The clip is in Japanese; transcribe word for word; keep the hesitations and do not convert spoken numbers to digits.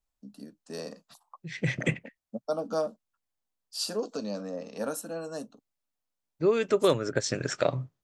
って言って、なかなか素人にはね、やらせられないと。どういうところが難しいんですか？